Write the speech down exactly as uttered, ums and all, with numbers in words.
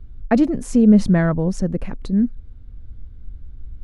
"I didn't see Miss Marrable," said the captain.